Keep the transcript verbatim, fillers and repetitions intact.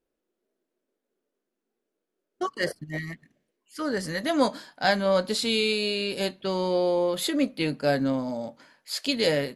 そうですね。そうですね。でも、あの、私、えっと、趣味っていうか、あの、好きで